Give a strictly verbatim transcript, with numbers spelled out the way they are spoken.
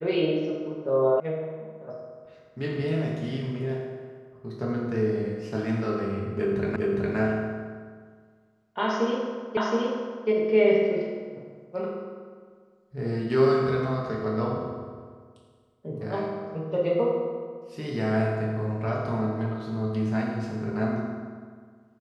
Luis, un gusto. Eh, ¿Cómo estás? Bien, bien, aquí, mira, justamente saliendo de, de entrenar. Ah, sí, ah, sí. ¿Qué, qué estuviste haciendo? Bueno, Eh, yo entreno taekwondo, ya, bueno, hace mucho tiempo. sí, ya tengo un rato, al menos unos diez años entrenando.